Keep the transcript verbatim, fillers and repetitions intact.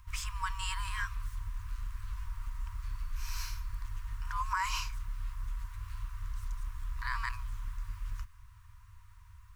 พิมพ์วันนี้หรือยังรู้ไหมเรื่องนั้น